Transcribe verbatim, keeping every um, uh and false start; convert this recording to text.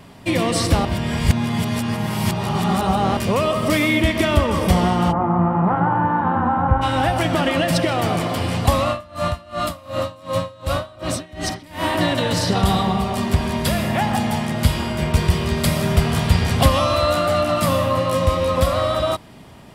Your star, oh, free to go far. Everybody, let's go. Oh, this is Canada's song.